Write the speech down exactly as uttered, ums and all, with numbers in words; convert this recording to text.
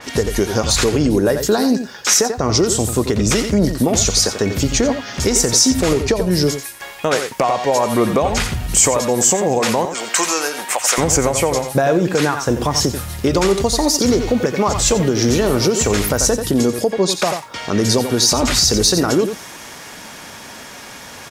tels que Her Story ou Lifeline, certains jeux sont focalisés uniquement sur certaines features et celles-ci font le cœur du jeu. Ouais, par rapport à Bloodborne, sur la bande son, Rollbank, ils ont tout donné, donc forcément c'est vingt sur vingt. Bah oui connard, c'est le principe. Et dans l'autre sens, il est complètement absurde de juger un jeu sur une facette qu'il ne propose pas. Un exemple simple, c'est le scénario